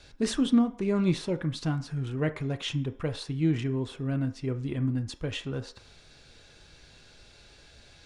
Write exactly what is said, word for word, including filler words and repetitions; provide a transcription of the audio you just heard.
This was not the only circumstance whose recollection depressed the usual serenity of the eminent specialist.